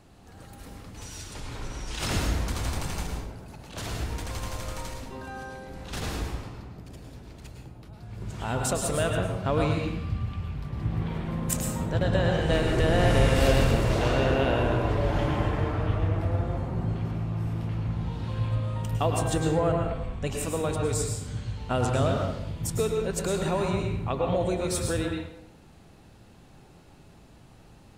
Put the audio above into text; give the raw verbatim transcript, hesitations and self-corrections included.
Hi, what's up, Samantha? How are you? Da -da -da -da -da -da. Out to Jimmy One. Thank you for the likes, boys. How's it going? It's good. It's good. How are you? I got more V-Bucks ready.